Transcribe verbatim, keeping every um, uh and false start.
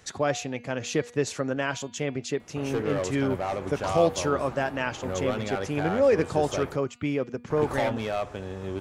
question and kind of shift this from the national championship team Sugar into kind of the culture of that national you know, championship team and really the culture like, of Coach B of the program. Call me up and it was